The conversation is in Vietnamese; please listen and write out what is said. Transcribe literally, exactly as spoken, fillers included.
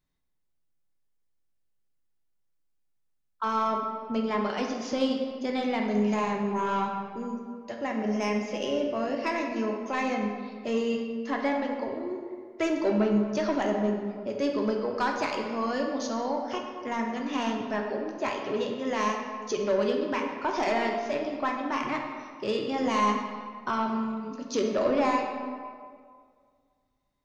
Ờ, mình làm ở agency cho nên là mình làm ờ, ừ, tức là mình làm sẽ với khá là nhiều client. Thì thật ra mình cũng team của mình chứ không phải là mình, thì team của mình cũng có chạy với một số khách làm ngân hàng và cũng chạy kiểu dạng như là chuyển đổi giống như bạn, có thể là sẽ liên quan đến bạn á, kiểu như là um, chuyển đổi ra.